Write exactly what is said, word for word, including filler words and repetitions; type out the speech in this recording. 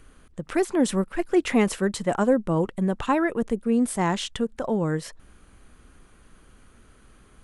The prisoners were quickly transferred to the other boat, and the pirate with the green sash took the oars.